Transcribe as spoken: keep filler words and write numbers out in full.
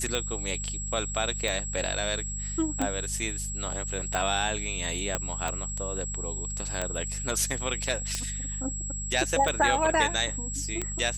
irlo con mi equipo al parque a esperar a ver, a ver si nos enfrentaba a alguien y ahí a mojarnos todos de puro gusto. La verdad que no sé por qué ya se Ya perdió porque ahora. nadie, sí, ya